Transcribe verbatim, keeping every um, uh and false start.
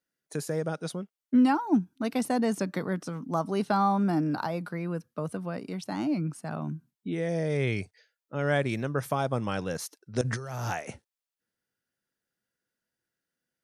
to say about this one? No. Like I said, it's a good, it's a lovely film, and I agree with both of what you're saying. So yay. Alrighty, number five on my list, The Dry.